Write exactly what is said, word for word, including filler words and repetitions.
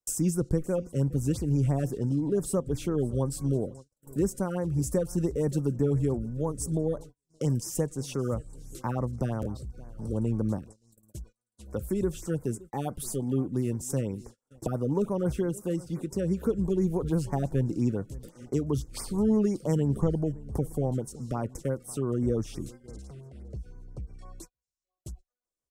sees the pickup and position he has, and lifts up his shirt once more. This time, he steps to the edge of the doughill once more and sets Ashura out of bounds, winning the match. The feat of strength is absolutely insane. By the look on Ashura's face, you could tell he couldn't believe what just happened either. It was truly an incredible performance by Tetsuro Yoshi.